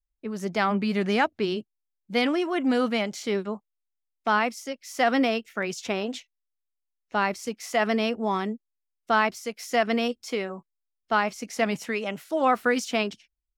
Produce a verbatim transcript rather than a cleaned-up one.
it was the downbeat or the upbeat. Then we would move into five, six, seven, eight, phrase change, five, six, seven, eight, one, five, six, seven, eight, two, five, six, seven, three, and four, phrase change.